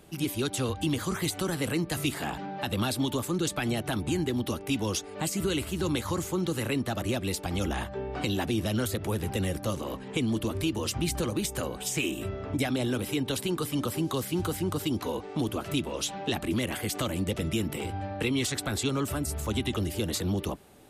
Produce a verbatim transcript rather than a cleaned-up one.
dieciocho y mejor gestora de renta fija. Además, Mutuafondo España, también de Mutuactivos, ha sido elegido mejor fondo de renta variable española. En la vida no se puede tener todo. En Mutuactivos, visto lo visto, sí. Llame al novecientos, cinco cinco cinco, cinco cinco cinco. Mutuactivos, la primera gestora independiente. Premios Expansión All Funds, folleto y condiciones en Mutua.